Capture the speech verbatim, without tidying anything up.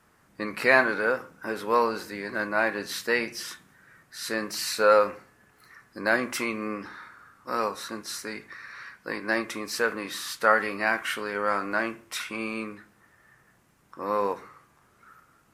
in Canada as well as the United States since uh, the nineteen well since the late nineteen seventies, starting actually around nineteen oh